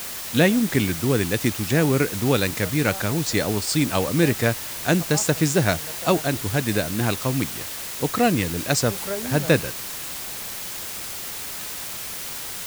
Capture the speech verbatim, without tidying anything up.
لا يمكن للدول التي تجاور دولا كبيرة كروسيا أو الصين أو أمريكا أن تستفزها أو أن تهدد أمنها القومي. أوكرانيا للأسف هددت.